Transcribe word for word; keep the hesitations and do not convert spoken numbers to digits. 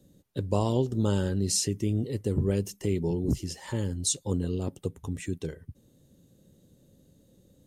A bald man is sitting at a red table with his hands on a laptop computer.